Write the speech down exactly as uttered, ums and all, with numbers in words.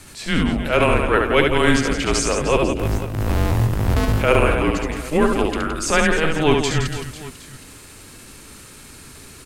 two. Add on a bright white noise and adjust that level. Add on a low twenty-four filter. Assign your envelope to